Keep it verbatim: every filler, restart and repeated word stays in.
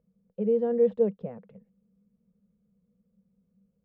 It is understood, Captain.